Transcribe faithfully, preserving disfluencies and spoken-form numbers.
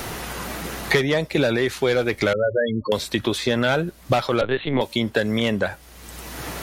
Querían que la ley fuera declarada inconstitucional bajo la decimoquinta enmienda.